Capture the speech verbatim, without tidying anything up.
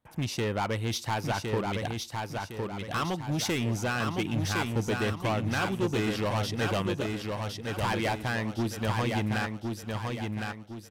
میشه و بهش تذکر میده. اما گوش این زن به این حرفو بدهکار نبود و به اجراهاش ادامه داد. طبیعتاً گزینه‌های نه